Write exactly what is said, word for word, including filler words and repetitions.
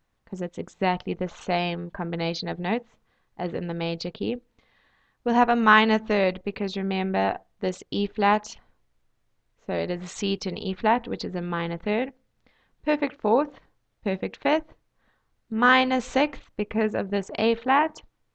because it's exactly the same combination of notes as in the major key. We'll have a minor third because remember this E flat, so it is a C to an E flat, which is a minor third. Perfect fourth, perfect fifth, minor sixth because of this A flat,